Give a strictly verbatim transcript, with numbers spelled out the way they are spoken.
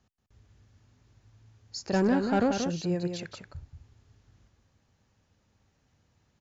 страна хороших девочек.